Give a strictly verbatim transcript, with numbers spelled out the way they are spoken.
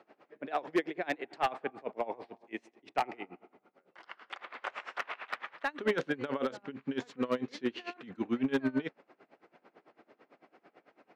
und der auch wirklich ein Etat für den Verbraucherschutz ist. Ich danke Ihnen. Danke. Tobias Lindner war das Bündnis neunzig Die Grünen.